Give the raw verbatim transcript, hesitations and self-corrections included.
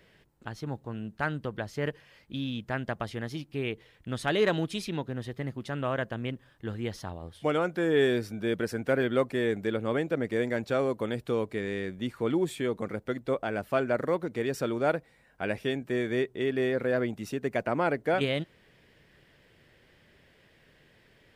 hacemos con tanto placer y tanta pasión. Así que nos alegra muchísimo que nos estén escuchando ahora también los días sábados. Bueno, antes de presentar el bloque de los noventa, me quedé enganchado con esto que dijo Lucio con respecto a la falda rock. Quería saludar a la gente de L R A veintisiete Catamarca. Bien.